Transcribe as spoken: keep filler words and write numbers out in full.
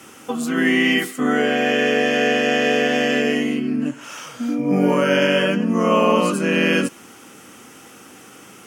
refrain when roses